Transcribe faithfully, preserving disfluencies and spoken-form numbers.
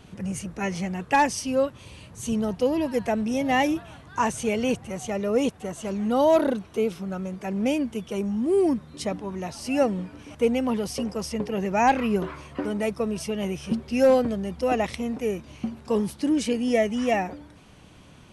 principal Gian Atasio, sino todo lo que también hay hacia el este, hacia el oeste, hacia el norte fundamentalmente, que hay mucha población. Tenemos los cinco centros de barrio, donde hay comisiones de gestión, donde toda la gente construye día a día